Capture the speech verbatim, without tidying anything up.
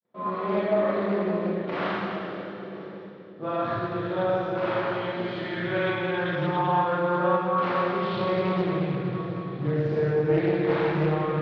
وقتی